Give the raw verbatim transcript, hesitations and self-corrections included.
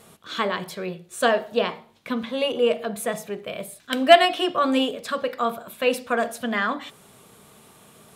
highlightery. So yeah, completely obsessed with this. I'm gonna keep on the topic of face products for now.